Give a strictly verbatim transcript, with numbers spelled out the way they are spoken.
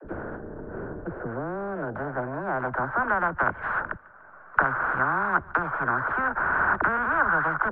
Souvent, nos deux amis allaient ensemble à la pêche. Patient et silencieux, le livre restait